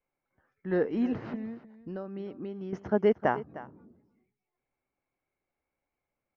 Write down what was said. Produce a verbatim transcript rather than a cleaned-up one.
Le il fut nommé ministre d'État.